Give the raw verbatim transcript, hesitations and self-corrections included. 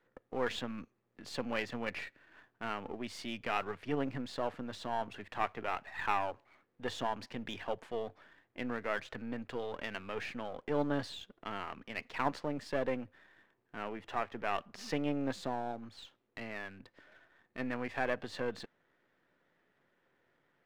or some some ways in which um, we see God revealing himself in the Psalms. We've talked about how the Psalms can be helpful in regards to mental and emotional illness um, in a counseling setting. Uh, we've talked about singing the Psalms, and and then we've had episodes